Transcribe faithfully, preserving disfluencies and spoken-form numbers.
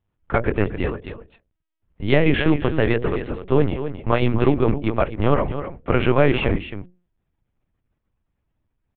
Как это сделать? Я решил посоветоваться с Тони, моим другом и партнером, проживающим